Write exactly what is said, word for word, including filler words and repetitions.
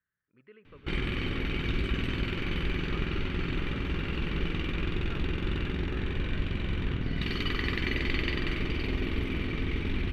மிதிலை பகுதி